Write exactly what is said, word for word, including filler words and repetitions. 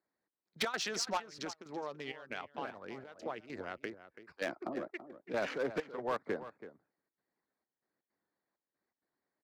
Josh is smiling just because we're on the air now, finally. That's why he's happy. Yeah, all right. All right. Yeah, so things are working.